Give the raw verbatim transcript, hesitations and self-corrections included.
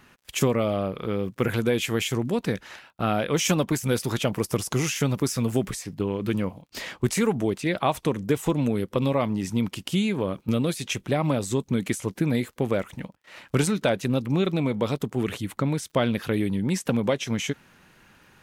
вчора, переглядаючи ваші роботи. Ось що написано, я слухачам просто розкажу, що написано в описі до, до нього. У цій роботі автор деформує панорамні знімки Києва, наносячи плями азотної кислоти на їх поверхню. В результаті над мирними багатоповерхівками спальних районів міста ми бачимо, що